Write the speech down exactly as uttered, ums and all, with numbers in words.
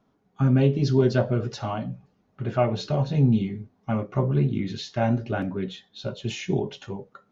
I made these words up over time, but if I were starting new, I would probably use a standard language such as Short Talk.